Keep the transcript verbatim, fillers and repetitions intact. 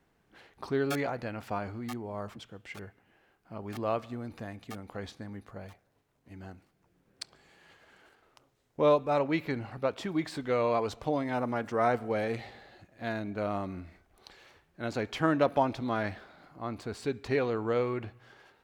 Clearly identify who you are from Scripture. Uh, we love you and thank you. In Christ's name we pray. Amen. Well, about a week and about two weeks ago, I was pulling out of my driveway, and um, and as I turned up onto my onto Sid Taylor Road,